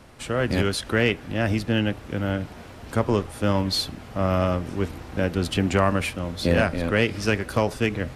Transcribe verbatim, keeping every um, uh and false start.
Sure I do. Yeah. It's great. Yeah, he's been in a, in a couple of films uh, with that does Jim Jarmusch films. Yeah, yeah, it's yeah. great. He's like a cult figure.